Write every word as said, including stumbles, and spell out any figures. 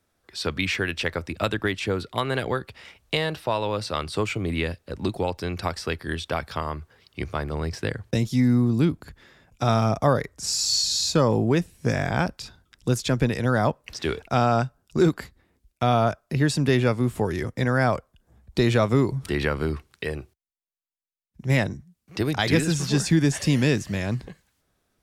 So be sure to check out the other great shows on the network and follow us on social media at luke walton talks lakers dot com. You can find the links there. Thank you, Luke. Uh, all right. So with that, let's jump into in or out. Let's do it. Uh, Luke, uh, here's some deja vu for you. In or out? Deja vu. Deja vu. In. Man. Did we? I guess this, this is just who this team is, man.